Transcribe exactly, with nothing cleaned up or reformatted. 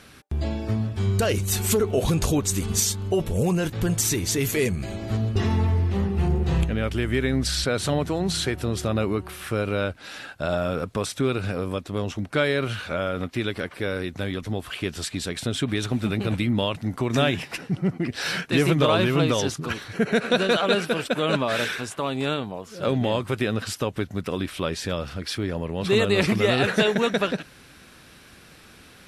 Tyd vir oggendgodsdiens op honderd punt ses F M. En ja, weer eens uh, saam met ons, het ons dan nou ook vir 'n uh, uh, pastoor uh, wat by ons kom kuier. Uh, Natuurlik, ek uh, het nou heeltemal vergeet, ekskuus, ek is nou so besig om te dink aan Dean Martin Corneille. Dis die braaivleis is goed. Dit is alles verskoonbaar, ek verstaan helemaal. So, ou maak wat hy ingestap het met al die vleis, ja, ek so jammer. Ons nee, nee, nee, ek sou ook